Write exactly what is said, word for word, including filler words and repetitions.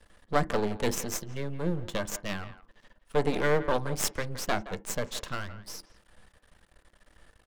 Luckily, this is a new moon just now, for the herb only springs up at such times.